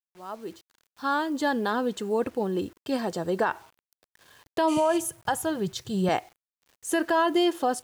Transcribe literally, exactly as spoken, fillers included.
ਜਵਾਬ ਵਿੱਚ ਹਾਂ ਜਾਂ ਨਾ ਵਿੱਚ ਵੋਟ ਪਾਉਣ ਲਈ ਕਿਹਾ ਜਾਵੇਗਾ। ਤਾਂ ਵੌਇਸ ਅਸਲ ਵਿੱਚ ਕੀ ਹੈ? ਸਰਕਾਰ ਦੇ ਫਸਟ